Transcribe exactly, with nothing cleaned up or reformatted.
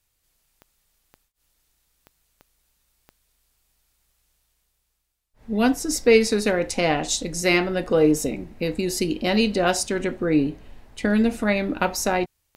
Once the spacers are attached, examine the glazing. If you see any dust or debris, turn the frame upside down.